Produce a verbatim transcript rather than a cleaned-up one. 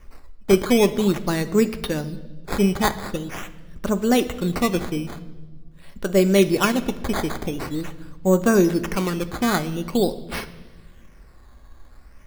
They called these by a Greek term, syntaxis, but of late controversies. But they may be either fictitious cases or those which come under trial in the courts.